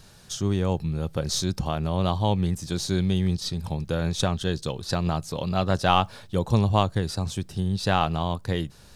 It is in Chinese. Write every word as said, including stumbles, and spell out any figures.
书也有我们的粉丝团哦，然后名字就是命运青红灯，向这走向那走，那大家有空的话可以上去听一下，然后可以